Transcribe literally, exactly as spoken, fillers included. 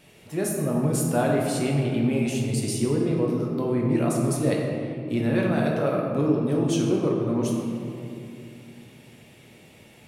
Соответственно, мы стали всеми имеющимися силами вот этот новый мир осмыслять. И, наверное, это был не лучший выбор, потому что